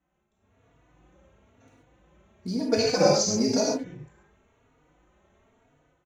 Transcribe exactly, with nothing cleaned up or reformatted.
И прекрасно, не так ли?